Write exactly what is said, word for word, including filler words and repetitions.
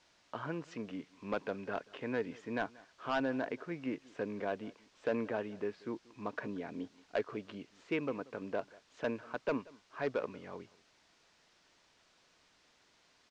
ꯑꯍꯟꯁꯤꯡꯒꯤ ꯃꯇꯝꯗ ꯈꯦꯟꯅꯔꯤꯁꯤꯅ ꯍꯥꯟꯅꯅ ꯑꯩꯈꯣꯏꯒꯤ ꯁꯟ ꯒꯥꯔꯤ ꯁꯟ ꯒꯥꯔꯤꯗꯁꯨ ꯃꯈꯜ ꯌꯥꯝꯃꯤ ꯑꯩꯈꯣꯏꯒꯤ ꯁꯦꯝꯕ ꯃꯇꯝꯗ ꯁꯟ ꯍꯥꯠꯇꯝ ꯍꯥꯏꯕ ꯑꯃ ꯌꯥꯎꯏ꯫